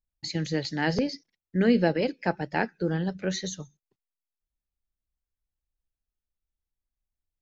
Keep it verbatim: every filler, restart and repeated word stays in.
declaracions dels nazis, no hi va haver cap atac durant la processó.